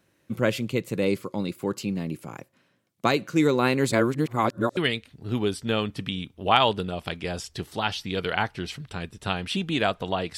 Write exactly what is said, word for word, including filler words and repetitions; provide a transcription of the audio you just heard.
impression kit today for only fourteen ninety-five. Bite clear aligners. Rink, who was known to be wild enough, I guess, to flash the other actors from time to time, she beat out the likes